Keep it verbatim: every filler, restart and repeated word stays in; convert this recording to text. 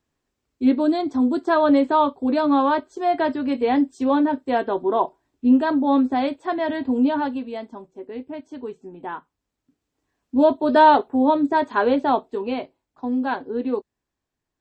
일본은 정부 차원에서 고령화와 치매가족에 대한 지원 확대와 더불어 민간보험사의 참여를 독려하기 위한 정책을 펼치고 있습니다. 무엇보다 보험사 자회사 업종에 건강, 의료,